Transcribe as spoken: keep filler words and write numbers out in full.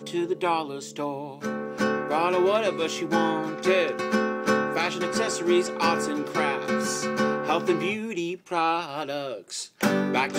to the dollar store. Brought her whatever she wanted. Fashion accessories, arts and crafts, health and beauty products. Back to